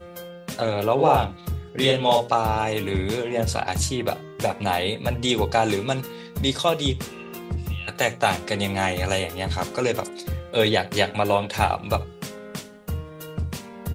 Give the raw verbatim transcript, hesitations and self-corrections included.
เอ่อระหว่างเรียนมปลายหรือเรียนสายอาชีพแบบแบบไหนมันดีกว่ากันหรือมันมีข้อดีแตกต่างกันยังไงอะไรอย่างเงี้ยครับก็เลยแบบเอออยากอยากมาลองถามแบบ